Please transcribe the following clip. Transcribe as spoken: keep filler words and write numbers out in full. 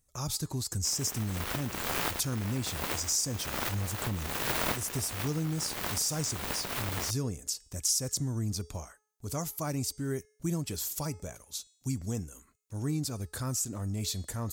Obstacles consistently impending, determination is essential in overcoming them. It's this willingness, decisiveness, and resilience that sets Marines apart. With our fighting spirit, we don't just fight battles, we win them. Marines are the constant our nation counts